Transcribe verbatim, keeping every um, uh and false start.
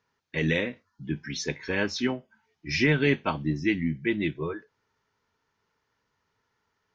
Elle est, depuis sa création, gérée par des élus bénévoles.